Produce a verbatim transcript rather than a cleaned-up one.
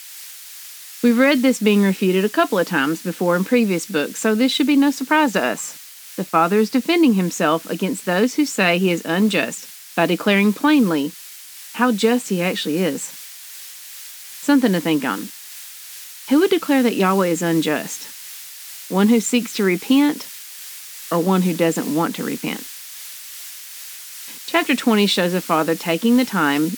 We've read this being refuted a couple of times before in previous books, so this should be no surprise to us. The Father is defending himself against those who say he is unjust by declaring plainly how just he actually is. Something to think on. Who would declare that Yahweh is unjust? One who seeks to repent, or one who doesn't want to repent? Chapter twenty shows the Father taking the time